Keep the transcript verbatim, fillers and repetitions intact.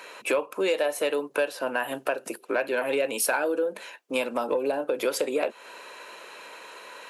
Yo pudiera ser un personaje en particular, yo no sería ni Sauron, ni el Mago Blanco, yo sería